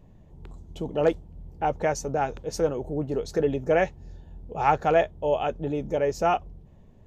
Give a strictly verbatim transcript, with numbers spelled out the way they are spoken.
tuug dhalay aabkaas hadaa isagana uu kugu jiro iska delete garee waxa kale oo aad delete gareysaa